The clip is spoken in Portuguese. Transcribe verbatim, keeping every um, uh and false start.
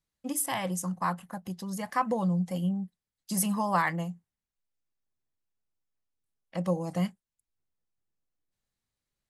Minissérie, são quatro capítulos e acabou, não tem desenrolar, né? É boa, né?